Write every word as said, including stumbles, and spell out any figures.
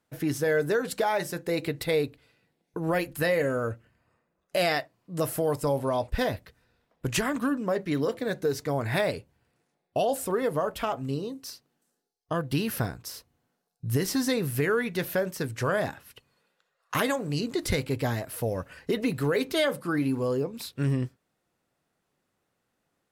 if he's there, there's guys that they could take right there at the fourth overall pick. But John Gruden might be looking at this going, hey, all three of our top needs are defense. This is a very defensive draft. I don't need to take a guy at four. It'd be great to have Greedy Williams. Mm-hmm.